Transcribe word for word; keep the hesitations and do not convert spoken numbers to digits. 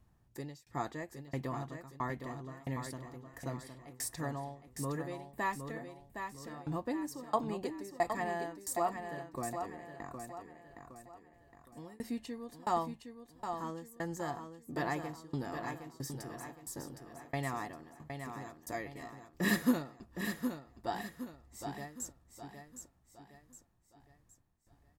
finished projects, and I don't have like a hard deadline or something because I'm external motivating factor. So I'm hoping this will help me get through that kind of slump that I'm going through now. Only the future will tell how this ends up. But I guess you'll know. I guess listen to this episode. Right now I don't know. Right now I haven't started yet. But see you guys. See you guys.